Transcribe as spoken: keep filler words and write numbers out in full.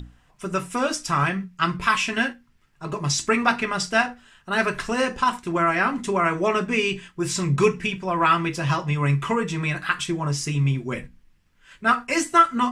For the first time, I'm passionate, I've got my spring back in my step, and I have a clear path to where I am, to where I want to be, with some good people around me to help me, who are encouraging me and actually want to see me win. Now, is that not